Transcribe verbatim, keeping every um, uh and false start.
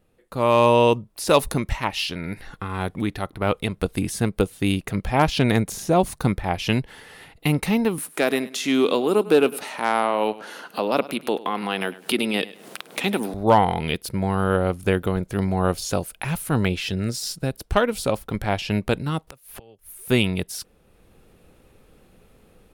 called self-compassion. Uh, we talked about empathy, sympathy, compassion, and self-compassion, and kind of got into a little bit of how a lot of people online are getting it kind of wrong. It's more of they're going through more of self-affirmations. That's part of self-compassion, but not the full thing. It's